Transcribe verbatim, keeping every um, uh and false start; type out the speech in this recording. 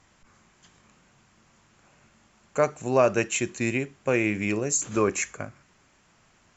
как влада четыре появилась дочка